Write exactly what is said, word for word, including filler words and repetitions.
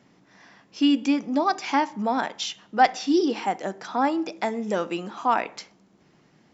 He did not have much but he had a kind and loving heart